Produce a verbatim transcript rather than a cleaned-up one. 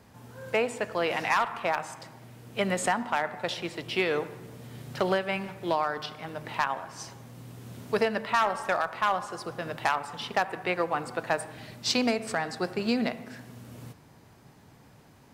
basically an outcast in this empire because she's a Jew, to living large in the palace. Within the palace, there are palaces within the palace, and she got the bigger ones because she made friends with the eunuchs.